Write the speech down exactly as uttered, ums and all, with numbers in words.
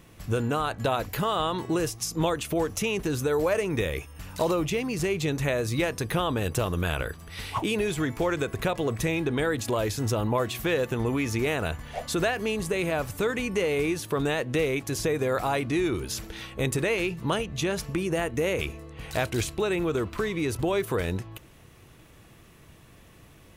The Knot dot com lists March fourteenth as their wedding day, although Jamie's agent has yet to comment on the matter. E! News reported that the couple obtained a marriage license on March fifth in Louisiana, so that means they have thirty days from that date to say their I do's. And today might just be that day. After splitting with her previous boyfriend,